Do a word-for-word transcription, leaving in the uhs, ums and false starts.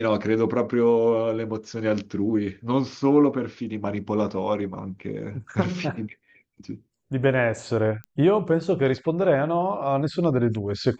no, credo proprio alle emozioni altrui, non solo per fini manipolatori, ma anche per fini... Di benessere. Io penso che risponderei a no a nessuna delle due. Se